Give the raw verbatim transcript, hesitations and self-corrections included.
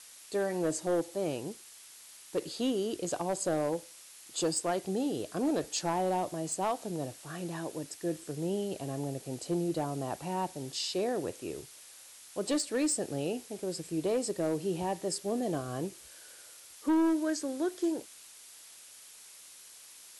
during this whole thing, but he is also just like me. I'm going to try it out myself. I'm going to find out what's good for me, and I'm going to continue down that path and share with you. Well, just recently, I think it was a few days ago, he had this woman on who was looking